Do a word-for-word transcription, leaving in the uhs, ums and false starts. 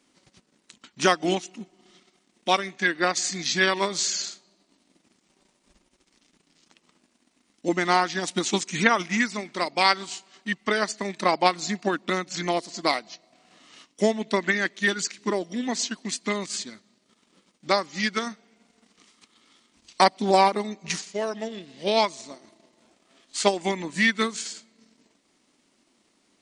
de agosto para entregar singelas homenagem às pessoas que realizam trabalhos e prestam trabalhos importantes em nossa cidade, como também aqueles que, por alguma circunstância da vida, atuaram de forma honrosa, salvando vidas